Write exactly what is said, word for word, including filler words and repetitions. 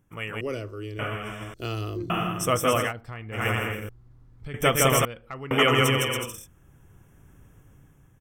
or whatever, you know. Um, so I feel like I've kind of picked up some of it. I wouldn't be able to